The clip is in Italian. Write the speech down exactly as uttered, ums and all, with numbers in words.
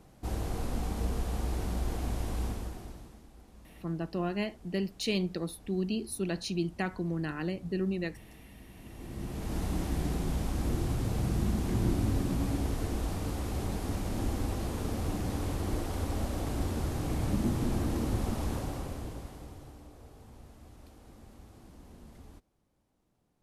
Fondatore del Centro Studi sulla Civiltà Comunale dell'Università.